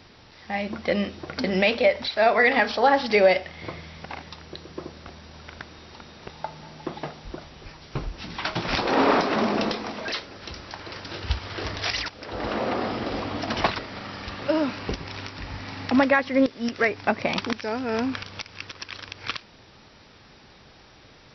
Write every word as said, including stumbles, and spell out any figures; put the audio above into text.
I didn't didn't make it, so we're gonna have Celeste do it. Ugh. Oh my gosh, you're gonna eat right. Okay. Duh.